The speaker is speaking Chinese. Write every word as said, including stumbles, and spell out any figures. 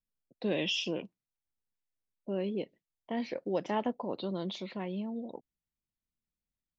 对，是可以，但是我家的狗就能吃出来，因为我